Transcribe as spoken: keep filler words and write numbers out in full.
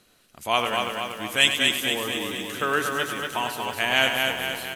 Father, Father, we thank you for the encouragement the apostle had